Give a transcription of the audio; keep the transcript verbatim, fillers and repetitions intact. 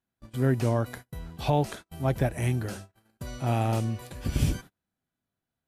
It's very dark. Hulk, like that anger. Um,